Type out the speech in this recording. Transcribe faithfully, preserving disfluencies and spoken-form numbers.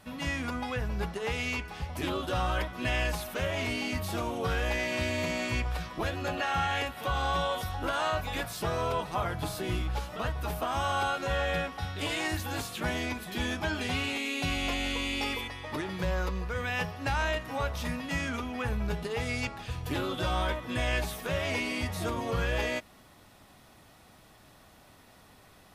New in the deep, till darkness fades away. When the night falls, love gets so hard to see, but the Father is the strength to believe. Remember at night what you knew in the deep, till darkness fades away.